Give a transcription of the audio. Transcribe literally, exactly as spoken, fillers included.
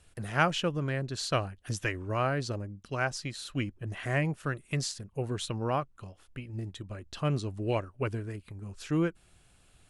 And how shall the man decide, as they rise on a glassy sweep and hang for an instant over some rock gulf beaten into by tons of water, whether they can go through it